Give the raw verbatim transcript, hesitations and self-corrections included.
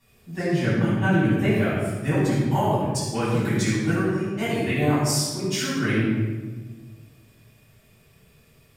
Things you might not even think of, they'll do all of it while you could do literally anything else with TrueGreen.